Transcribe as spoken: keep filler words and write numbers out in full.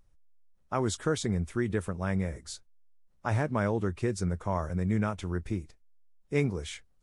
I was cursing in three different lang eggs. I had my older kids in the car and they knew not to repeat English.